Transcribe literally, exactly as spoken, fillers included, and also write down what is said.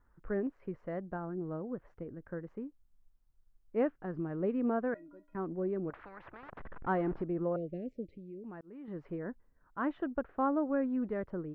"Prince," he said, bowing low with stately courtesy, "if, as my lady mother and good Count William would force me, I am to be loyal vassal to you, my lieges here, I should but follow where you dare to lead.